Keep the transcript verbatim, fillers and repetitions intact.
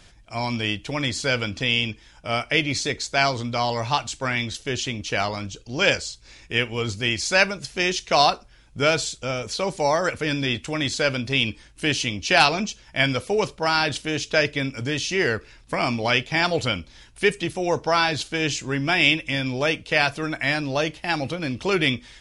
on the twenty seventeen uh, eighty-six thousand dollars Hot Springs Fishing Challenge list. It was the seventh fish caught thus uh, so far in the twenty seventeen Fishing Challenge, and the fourth prize fish taken this year from Lake Hamilton. fifty-four prize fish remain in Lake Catherine and Lake Hamilton, including